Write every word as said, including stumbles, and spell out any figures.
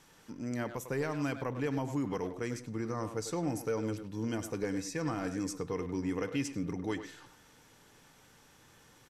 постоянная проблема выбора. Украинский бурьянов осел, он стоял между двумя стогами сена, один из которых был европейским, другой